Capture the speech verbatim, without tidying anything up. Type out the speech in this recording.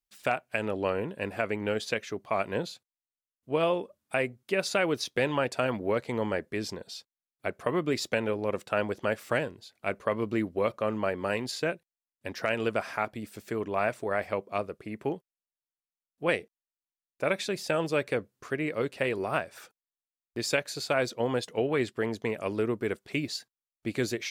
fat and alone and having no sexual partners? Well, I guess I would spend my time working on my business. I'd probably spend a lot of time with my friends. I'd probably work on my mindset and try and live a happy, fulfilled life where I help other people. Wait, that actually sounds like a pretty okay life. This exercise almost always brings me a little bit of peace because it